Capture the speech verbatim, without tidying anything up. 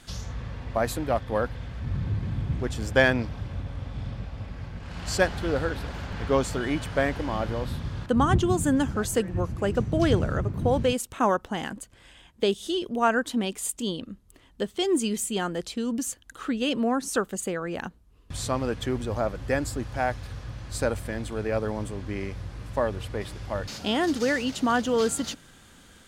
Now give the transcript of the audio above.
by some ductwork, which is then sent through the HRSG. It goes through each bank of modules. The modules in the HRSG work like a boiler of a coal-based power plant. They heat water to make steam. The fins you see on the tubes create more surface area. Some of the tubes will have a densely packed set of fins where the other ones will be farther spaced apart. And where each module is situated.